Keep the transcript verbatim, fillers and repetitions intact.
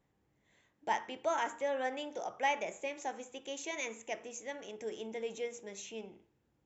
But people are still learning to apply that same sophistication and scepticism into intelligence machine